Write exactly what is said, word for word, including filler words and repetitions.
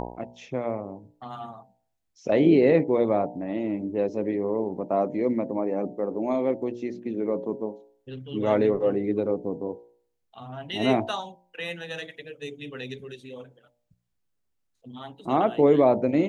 अच्छा। हाँ। सही है, कोई बात नहीं, जैसा भी हो बता दियो, मैं तुम्हारी हेल्प कर दूंगा अगर कोई चीज़ की जरूरत हो तो। बिल्कुल भाई गाड़ी बिल्कुल। वाड़ी की जरूरत हो तो। हाँ नहीं, है ना। देखता हूँ ट्रेन वगैरह की टिकट देखनी पड़ेगी थोड़ी सी और क्या। सामान तो हाँ सारा आ ही कोई जाएगा। बात नहीं।